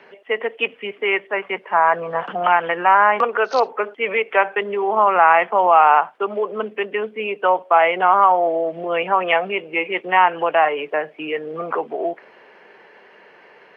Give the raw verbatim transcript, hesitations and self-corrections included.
เศรษฐกิจพิเศษใส่เศรษฐานี่นะงานหลายๆมันกระทบกับชีวิตการเป็นอยู่เฮาหลายเพราะว่าสมมุติมันเป็นจังซี่ต่อไปเนาะเฮาเมื่อยเฮาหยังเฮ็ดเวียกเฮ็ดงานบ่ได้ก็สิมันก็บ่